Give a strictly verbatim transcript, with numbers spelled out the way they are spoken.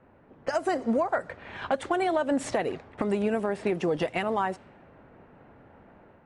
doesn't work. A twenty eleven study from the University of Georgia analyzed